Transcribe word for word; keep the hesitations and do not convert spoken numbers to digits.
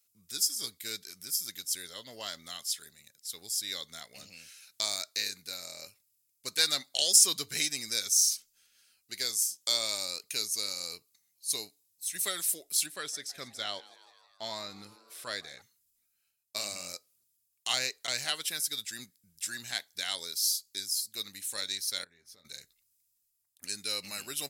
this is a good this is a good series. I don't know why I'm not streaming it, so we'll see on that one. Mm-hmm. Uh, and uh, but then I'm also debating this because uh, because uh, so Street Fighter four, Street Fighter six comes out on Friday. Uh, I I have a chance to go to Dream DreamHack Dallas. Is going to be Friday, Saturday, and Sunday. And uh, my original